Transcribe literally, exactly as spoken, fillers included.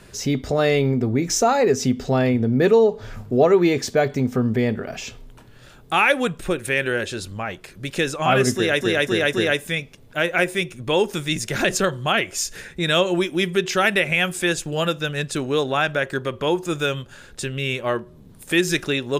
Is he playing the weak side? Is he playing the middle? What are we expecting from Van Der Esch? I would put Van Der Esch as Mike because honestly, I, I, I, I, I, I think I, I think both of these guys are Mikes. You know, we we've been trying to ham fist one of them into Will linebacker, but both of them to me are physically look